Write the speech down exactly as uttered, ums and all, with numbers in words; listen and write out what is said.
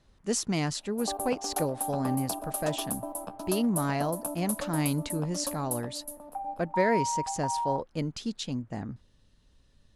This master was quite skillful in his profession, being mild and kind to his scholars, but very successful in teaching them.